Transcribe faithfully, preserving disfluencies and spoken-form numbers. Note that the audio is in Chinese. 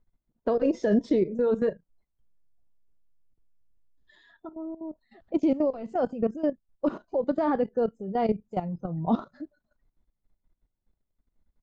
抖音神曲是不是？哦，诶其实我也是有听，可是我我不知道他的歌词在讲什么。